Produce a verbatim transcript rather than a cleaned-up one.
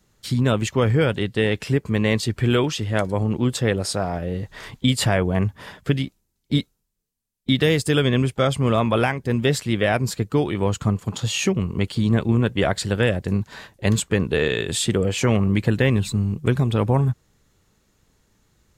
Kina, og vi skulle have hørt et øh, klip med Nancy Pelosi her, hvor hun udtaler sig øh, i Taiwan. Fordi i, i dag stiller vi nemlig spørgsmål om, hvor langt den vestlige verden skal gå i vores konfrontation med Kina, uden at vi accelererer den anspændte øh, situation. Michael Danielsen, velkommen til Reporterne.